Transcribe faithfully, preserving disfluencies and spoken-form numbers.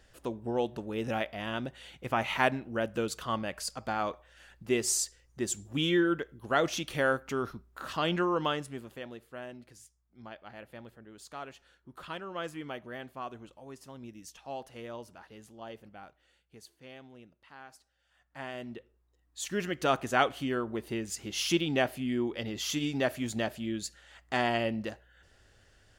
the world the way that I am if I hadn't read those comics about this this weird, grouchy character who kind of reminds me of a family friend, because my I had a family friend who was Scottish, who kind of reminds me of my grandfather, who was always telling me these tall tales about his life and about his family in the past. And Scrooge McDuck is out here with his his shitty nephew and his shitty nephew's nephews, and